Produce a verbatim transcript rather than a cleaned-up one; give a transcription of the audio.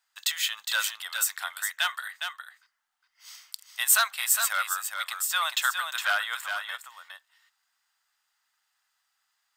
The tuition doesn't give us a concrete number. In some cases, however, we can still interpret the value of the limit